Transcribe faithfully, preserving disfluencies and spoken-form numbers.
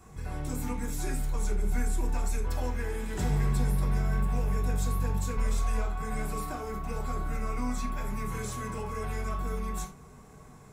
To zrobię wszystko, żeby wyszło także tobie. I nie powiem, często miałem w głowie te przestępcze myśli, jakby nie zostały w blokach, by na ludzi pewnie wyszły dobro nie napełni.